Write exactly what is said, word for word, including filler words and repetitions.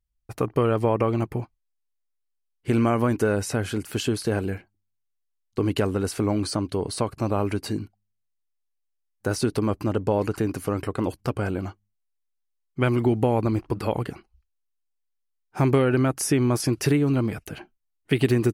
sätt att börja vardagarna på. Hilmar var inte särskilt förtjust i helger. De gick alldeles för långsamt och saknade all rutin. Dessutom öppnade badet inte förrän klockan åtta på helgerna. Vem vill gå och bada mitt på dagen? Han började med att simma sin trehundra meter, vilket inte